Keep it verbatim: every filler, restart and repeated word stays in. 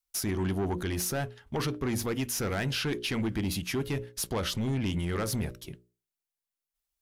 Акселерация рулевого колеса может производиться раньше, чем вы пересечете сплошную линию разметки.